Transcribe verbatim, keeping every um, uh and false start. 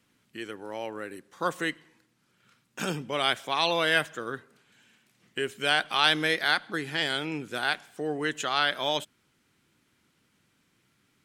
Either we're already perfect, but I follow after, if that I may apprehend that for which I also